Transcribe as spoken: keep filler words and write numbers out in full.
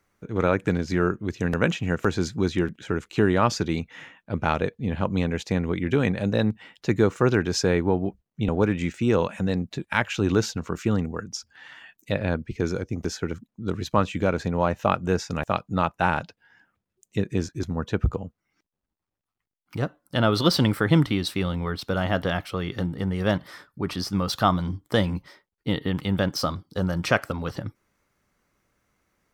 what I like then is your, with your intervention here, first is, was your sort of curiosity about it, you know, help me understand what you're doing. And then to go further to say, well, you know, what did you feel? And then to actually listen for feeling words. Uh, because I think this sort of, the response you got of saying, well, I thought this and I thought not that, is, is more typical. Yep. And I was listening for him to use feeling words, but I had to actually, in, in the event, which is the most common thing, in, in, invent some and then check them with him.